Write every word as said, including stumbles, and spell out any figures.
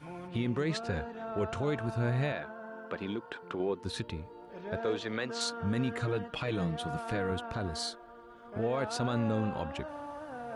He embraced her or toyed with her hair, but he looked toward the city, at those immense, many-colored pylons of the pharaoh's palace, or at some unknown object.